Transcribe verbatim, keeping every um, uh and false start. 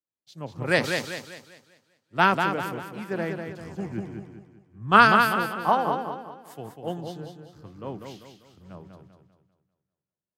is nog rest. Laten we voor iedereen het goede doen. Maar vooral voor onze geloofsgenoten.